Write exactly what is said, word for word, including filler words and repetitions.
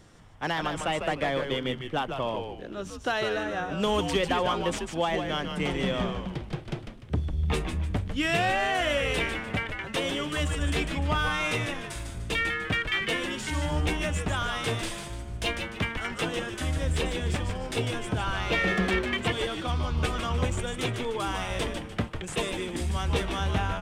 And I'm on site a guy out there made platform. No style, yeah. No dread, I want to spoil me and tell you. Yeah! And then you whistle little wine. And then you show me your style. And so you think you say you show me your style. So you come on down and whistle little wine. You say the woman them a laugh.